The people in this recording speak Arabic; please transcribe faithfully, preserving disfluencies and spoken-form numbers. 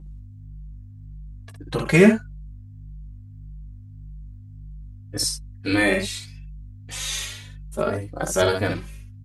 تركيا. بس ماشي. طيب أسألك أنا.